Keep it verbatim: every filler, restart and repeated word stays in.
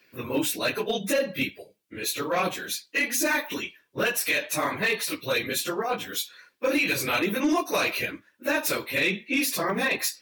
The most likable dead people. Mister Rogers. Exactly. Let's get Tom Hanks to play Mister Rogers. But he does not even look like him. That's okay. He's Tom Hanks.